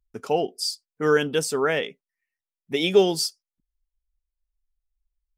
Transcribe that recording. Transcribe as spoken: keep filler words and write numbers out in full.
the Colts, who are in disarray. The Eagles,